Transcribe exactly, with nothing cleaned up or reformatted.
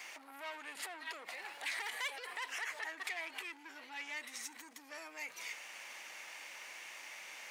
We wonen zo top. En kleinkinderen, maar jij die zitten er wel mee.